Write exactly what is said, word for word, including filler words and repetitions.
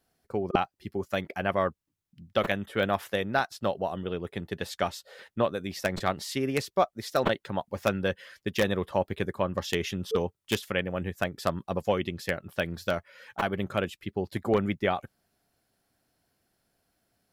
that people think I never dug into enough, then that's not what I'm really looking to discuss. Not that these things aren't serious, but they still might come up within the, the general topic of the conversation. So just for anyone who thinks I'm, I'm avoiding certain things there, I would encourage people to go and read the article